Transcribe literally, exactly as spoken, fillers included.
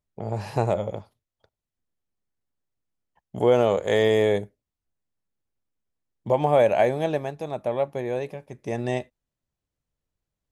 Bueno, eh, vamos a ver, hay un elemento en la tabla periódica que tiene